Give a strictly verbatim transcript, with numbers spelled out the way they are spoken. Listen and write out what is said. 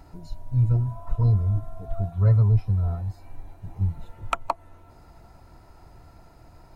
even claiming it would revolutionize the industry.